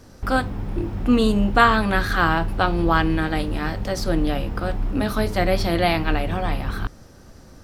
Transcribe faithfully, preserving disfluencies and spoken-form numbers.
ก็มีบ้างนะคะบางวันอะไรเงี้ยแต่ส่วนใหญ่ก็ไม่ค่อยจะได้ใช้แรงอะไรเท่าไหร่อะค่ะ